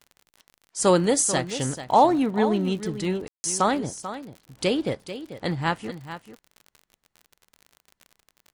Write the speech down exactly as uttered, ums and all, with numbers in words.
So in this section, all you really need to do is sign it, date it, and have your